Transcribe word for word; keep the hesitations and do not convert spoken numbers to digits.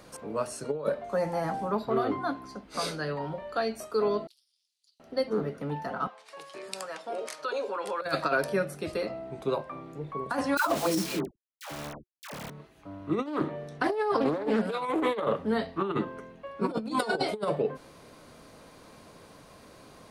うわすごい。これねホロホロになっちゃったんだよ、うん、もう一回作ろうで食べてみたら、うん、もうね本当にホロホロやから気をつけて。本当だ。味は美味しい。うん。味は美味しいね。うん。もう見た目。